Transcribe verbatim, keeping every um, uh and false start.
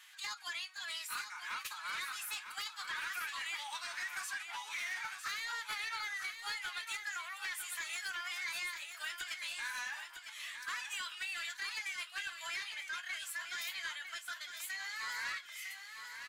有過年過年，少過年過年，啲食龜個嘛。我都記得食冇嘢。係啊，過年我哋食龜個嘛，點都攞攞有四十嘢都攞嚟睇啊，過年都嚟睇。Ay, Dios mío, yo traía en la escuela un boyaje y me estaban revisando ahí en el aeropuerto de Luisa.